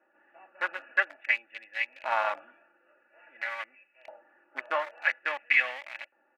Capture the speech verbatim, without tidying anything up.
Doesn't doesn't change anything. Um, you know, I'm, we still I still feel uh,